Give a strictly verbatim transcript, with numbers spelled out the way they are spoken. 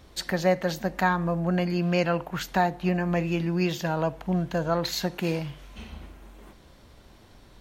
Les casetes de camp amb una llimera al costat i una Maria Lluïsa a la punta del sequer.